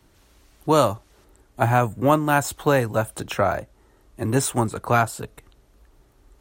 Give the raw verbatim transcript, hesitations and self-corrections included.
Well, I have one last play left to try, and this one's a classic.